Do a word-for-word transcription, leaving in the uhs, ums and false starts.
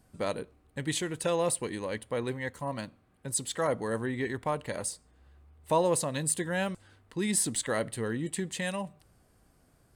about it. And be sure to tell us what you liked by leaving a comment and subscribe wherever you get your podcasts. Follow us on Instagram. Please subscribe to our YouTube channel.